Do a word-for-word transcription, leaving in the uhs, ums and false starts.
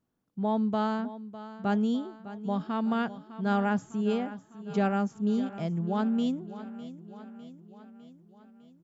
Bani, Mohammad Nurrasyid Juraimi and Wong Ming.